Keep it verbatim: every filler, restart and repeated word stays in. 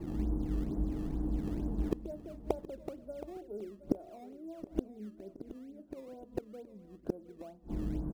Я хотя бы поздороваюсь, а у меня, в принципе, приехала подожди когда.